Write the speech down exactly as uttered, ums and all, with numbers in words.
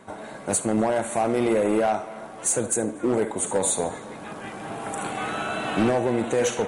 da smo moja familija i ja srcem uvek uz Kosovo. Mnogo mi teško